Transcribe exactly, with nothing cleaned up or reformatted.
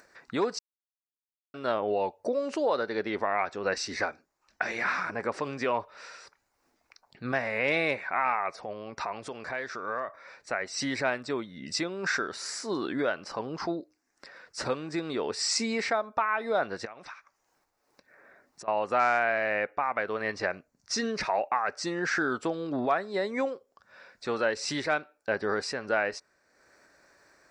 尤其呢，我工作的这个地方啊，就在西山。哎呀，那个风景美啊！从唐宋开始，在西山就已经是寺院层出，曾经有西山八院的讲法。早在八百多年前，金朝啊，金世宗完颜雍就在西山，呃，就是现在